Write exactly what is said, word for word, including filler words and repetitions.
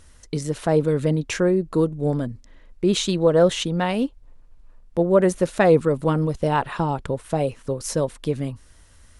is the favour of any true, good woman, be she what else she may? Or what is the favour of one without heart or faith or self-giving?